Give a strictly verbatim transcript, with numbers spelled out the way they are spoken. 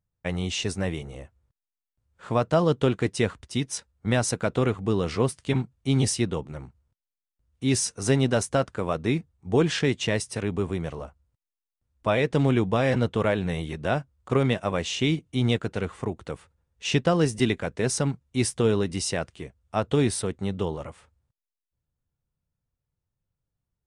а не исчезновение. Хватало только тех птиц, мясо которых было жестким и несъедобным. Из-за недостатка воды большая часть рыбы вымерла. Поэтому любая натуральная еда, кроме овощей и некоторых фруктов, считалась деликатесом и стоила десятки, а то и сотни долларов.